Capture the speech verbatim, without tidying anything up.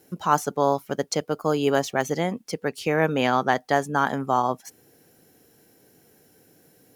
impossible for the typical U S resident to procure a meal that does not involve